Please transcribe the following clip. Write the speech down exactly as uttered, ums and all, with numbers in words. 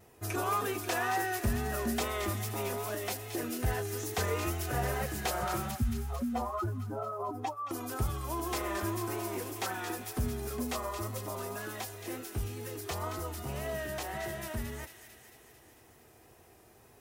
Call me back, no feeling, and that's a straight fact. I wanna know, I wanna know, can I be a friend through all the lonely nights and even on the weekends?